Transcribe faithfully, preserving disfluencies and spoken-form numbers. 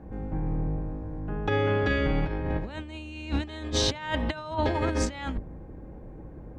When the evening shadows and